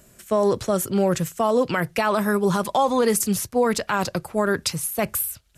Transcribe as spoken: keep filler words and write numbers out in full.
Full plus more to follow. Mark Gallagher will have all the latest in sport at a quarter to six.